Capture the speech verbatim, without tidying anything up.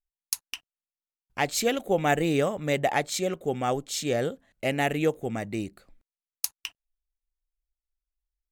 Achiel kuom ariyo med achiel kuom auchiel en ariyo kuom adek.